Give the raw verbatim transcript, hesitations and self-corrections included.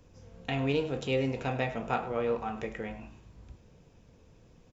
I Am waiting For Kaylyn to Come Back from Park Royal on Pickering